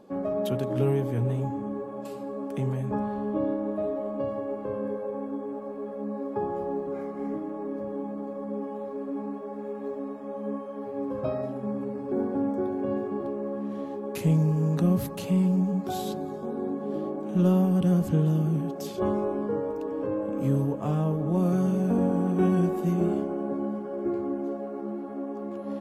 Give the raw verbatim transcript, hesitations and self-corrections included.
to the glory of your name. Amen. King of kings, Lord of lords, you are worthy.